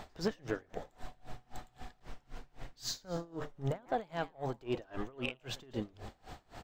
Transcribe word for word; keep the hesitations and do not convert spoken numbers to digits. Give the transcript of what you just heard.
position variable. So now that I have all the data, I'm really interested in